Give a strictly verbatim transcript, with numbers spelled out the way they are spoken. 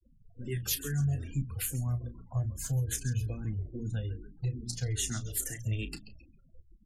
The experiment he performed on the Forester's body was a demonstration of this technique.